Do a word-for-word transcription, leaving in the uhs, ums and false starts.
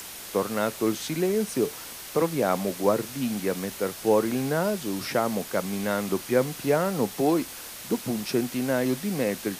Tornato il silenzio, proviamo guardinghi a metter fuori il naso, usciamo camminando pian piano, poi dopo un centinaio di metri